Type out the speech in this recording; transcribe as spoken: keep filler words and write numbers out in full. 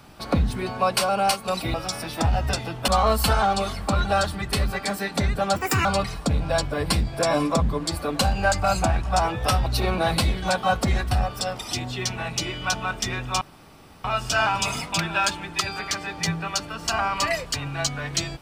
Nincs mit magyaráznom, ki az összes venetetet van a számot. Hogy láss, mit érzek, ezért hívtam a számot. Mindent behittem, akkor biztos benned van, megbántam. Kicsim ne hívd, mert már tiéd hercet. Kicsim ne hívd, mert már tiéd van a számot. Hogy láss, mit érzek, ezért hívtam ezt a számot. Mindent behittem.